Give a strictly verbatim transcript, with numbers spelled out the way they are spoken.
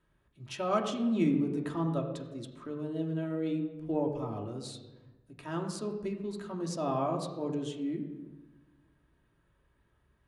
In charging you with the conduct of these preliminary pourparlers, the Council of People's Commissars orders you